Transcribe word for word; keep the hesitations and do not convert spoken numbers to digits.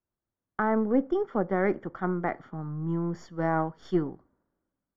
I'm waiting for Derek to come back from Muswell Hill.